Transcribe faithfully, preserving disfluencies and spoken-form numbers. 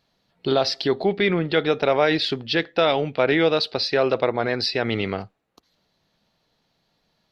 Les qui ocupin un lloc de treball subjecte a un període especial de permanència mínima.